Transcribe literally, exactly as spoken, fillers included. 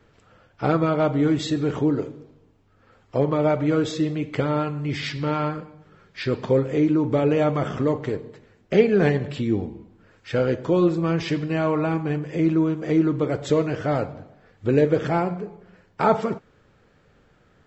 אמר רבי יוסי וכולו. אומר רבי יוסי, מכאן נשמע שכל אלו בעלי המחלוקת אין להם קיום, שהרי כל זמן שבני העולם הם אלו הם אלו ברצון אחד ולב אחד, אף